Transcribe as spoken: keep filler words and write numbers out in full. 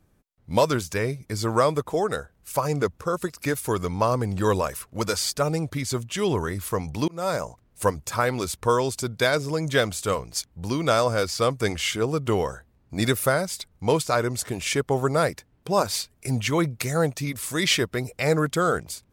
Mother's Day is around the corner. Find the perfect gift for the mom in your life with a stunning piece of jewelry from Blue Nile. From timeless pearls to dazzling gemstones, Blue Nile has something she'll adore. Need it fast? Most items can ship overnight. Plus, enjoy guaranteed free shipping and returns.